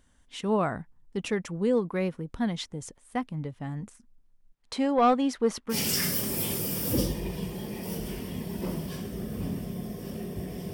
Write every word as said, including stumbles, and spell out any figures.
Sure, the church will gravely punish this second offense. To all these whispers...